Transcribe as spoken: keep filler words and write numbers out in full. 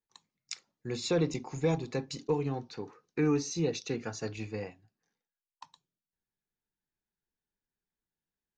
Le sol était couvert de tapis orientaux, eux aussi achetés grâce à Duverne.